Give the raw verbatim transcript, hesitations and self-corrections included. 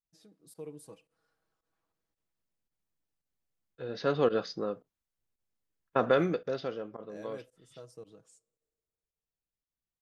Şimdi sorumu sor. Ee, sen soracaksın abi. Ha ben mi? Ben soracağım pardon doğru. Evet, sen soracaksın.